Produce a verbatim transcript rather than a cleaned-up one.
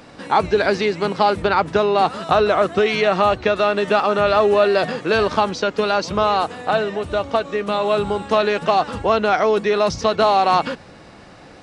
عبد العزيز بن خالد بن عبد الله العطية. هكذا نداؤنا الأول للخمسة الأسماء المتقدمة والمنطلقة، ونعود إلى الصدارة.